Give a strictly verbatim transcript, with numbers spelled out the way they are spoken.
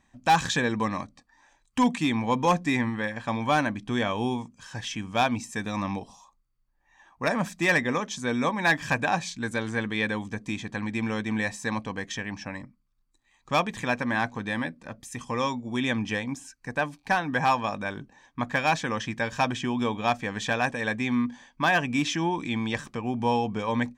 תח של אלבונות. טוקים, רובוטים, וכמובן הביטוי האהוב, חשיבה מסדר נמוך. אולי מפתיע לגלות שזה לא מנהג חדש לזלזל בידע עובדתי שתלמידים לא יודעים ליישם אותו בהקשרים שונים. כבר בתחילת המאה הקודמת, הפסיכולוג וויליאם ג'יימס כתב כאן בהרווארד על מכרה שלו שהתארחה בשיעור גיאוגרפיה ושאלה את הילדים מה ירגישו אם יחפרו בור בעומק